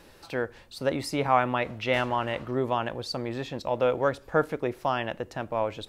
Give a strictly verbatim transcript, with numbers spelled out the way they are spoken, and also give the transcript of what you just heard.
so that you see how I might jam on it, groove on it with some musicians, although it works perfectly fine at the tempo I was just